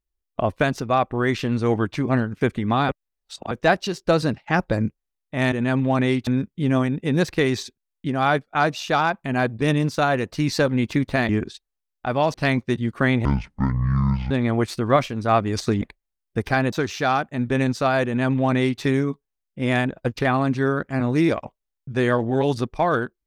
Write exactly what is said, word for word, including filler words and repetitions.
offensive operations over two hundred fifty miles. So if that just doesn't happen, and an M one H, and, you know, in, in this case, you know, I've, I've shot and I've been inside a T seventy-two tank used. I've also tanked that Ukraine has been using, in which the Russians obviously, the kind of shot and been inside an M one A two and a Challenger and a Leo. They are worlds apart,